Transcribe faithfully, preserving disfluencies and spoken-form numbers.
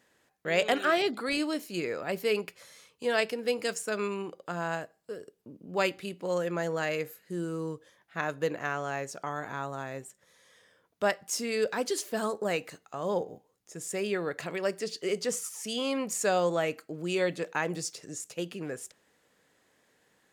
right? Mm. And I agree with you. I think, you know, I can think of some uh, white people in my life who have been allies, are allies. But to, I just felt like, oh, to say you're recovering, like just, it just seemed so like weird. I'm just, just taking this